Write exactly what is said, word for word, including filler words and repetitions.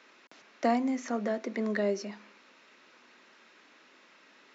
Тайные солдаты Бенгази.